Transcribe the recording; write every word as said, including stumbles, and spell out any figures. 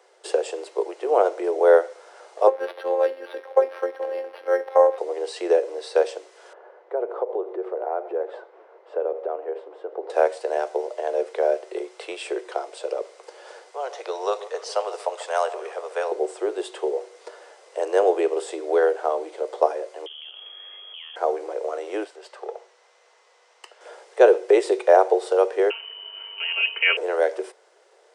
sessions, but we do want to be aware of this tool. I use it quite frequently, and it's very powerful. We're going to see that in this session. Got a couple of different objects set up down here, some simple text in Apple, and I've got a t-shirt comp set up. I want to take a look at some of the functionality that we have available through this tool, and then we'll be able to see where and how we can apply it and how we might want to use this tool. I've got a basic Apple set up here, interactive